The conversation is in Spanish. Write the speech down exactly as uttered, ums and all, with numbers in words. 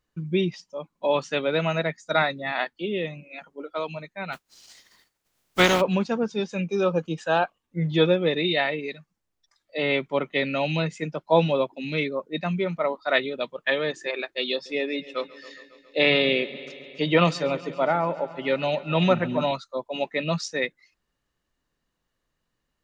visto o se ve de manera extraña aquí en República Dominicana. Pero muchas veces yo he sentido que quizá yo debería ir eh, porque no me siento cómodo conmigo y también para buscar ayuda, porque hay veces en las que yo sí he dicho eh, que yo no sé dónde estoy parado o que yo no, no me Ujú. reconozco, como que no sé.